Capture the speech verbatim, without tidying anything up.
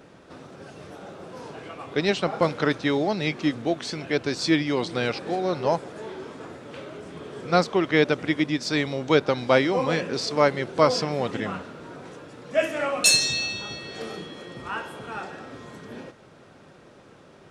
Конечно, панкратион и кикбоксинг – это серьезная школа, но насколько это пригодится ему в этом бою, мы с вами посмотрим.